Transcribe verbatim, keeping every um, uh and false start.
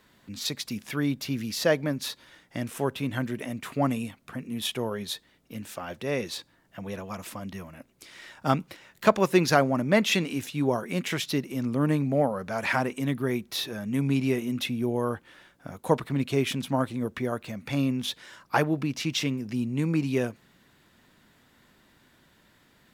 sixty-three T V segments, and one thousand four hundred twenty print news stories in five days. And we had a lot of fun doing it. Um, a couple of things I want to mention. If you are interested in learning more about how to integrate uh, new media into your uh, corporate communications, marketing, or P R campaigns, I will be teaching the New Media